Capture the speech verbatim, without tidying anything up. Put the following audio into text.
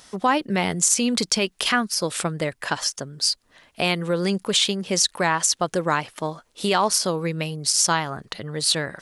The white man seemed to take counsel from their customs, and relinquishing his grasp of the rifle, he also remained silent and reserved.